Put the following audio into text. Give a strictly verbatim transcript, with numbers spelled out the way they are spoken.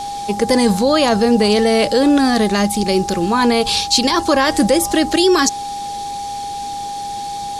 Câtă nevoie avem de ele în relațiile interumane și neapărat despre prima